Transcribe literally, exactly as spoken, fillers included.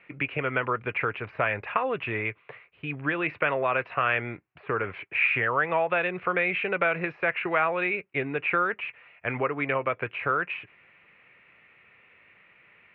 became a member of the Church of Scientology, he really spent a lot of time sort of sharing all that information about his sexuality in the church. And what do we know about the church?